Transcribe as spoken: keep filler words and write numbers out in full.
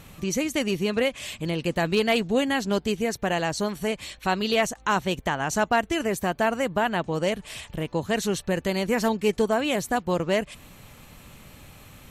veintiséis de diciembre, en el que también hay buenas noticias para las once familias afectadas. A partir de esta tarde van a poder recoger sus pertenencias, aunque todavía está por ver